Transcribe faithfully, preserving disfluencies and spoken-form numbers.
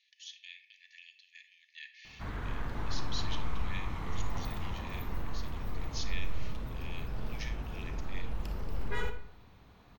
působí a nedělá to věrohodně. Myslím si, že to je vzbuzení, že se demokracie může odhalit i